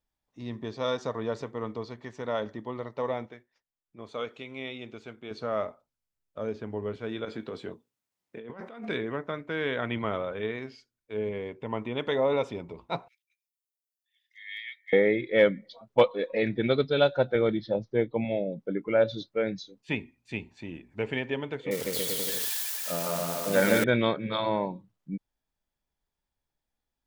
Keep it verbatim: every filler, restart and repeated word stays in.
y empieza a desarrollarse, pero entonces, ¿qué será? El tipo del restaurante, no sabes quién es y entonces empieza a desenvolverse allí la situación. Es bastante, es bastante animada, es, eh, te mantiene pegado del asiento. Ok, eh, po- eh, entiendo que tú la categorizaste como película de suspenso. Sí, sí, sí, definitivamente es suspenso. Eh, ah, realmente no, no,